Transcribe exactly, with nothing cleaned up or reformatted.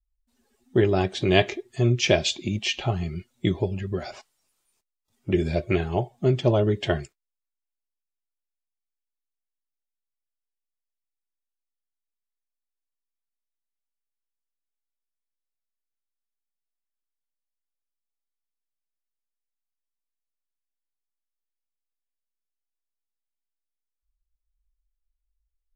Relax neck and chest each time you hold your breath. Do that now until I return.